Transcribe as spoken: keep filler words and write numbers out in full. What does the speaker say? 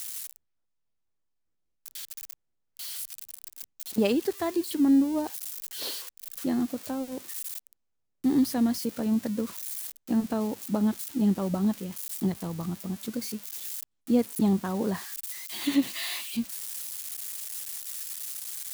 Ya itu tadi cuman dua yang aku tahu. Mm-mm, sama si Payung Teduh yang tahu banget, yang tahu banget ya, nggak tahu banget banget juga sih. Ya yang tahu lah.